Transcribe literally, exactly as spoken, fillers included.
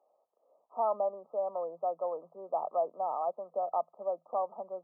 how many families are going through that right now. I think they're up to like twelve hundred